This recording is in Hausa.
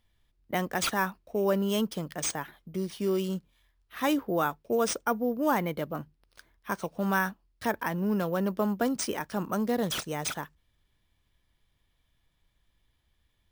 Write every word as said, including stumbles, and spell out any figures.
ɗan ƙasa ko wani yankin ƙasa, dukiyoyi, haihuwa ko wasu abubuwa na daban. Haka kuma kar a nuna wani bambanci akan ɓangaren siyasa.